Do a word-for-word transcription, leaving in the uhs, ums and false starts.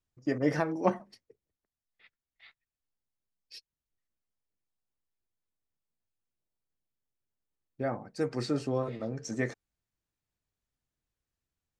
也没看过。这样啊，这不是说能直接看。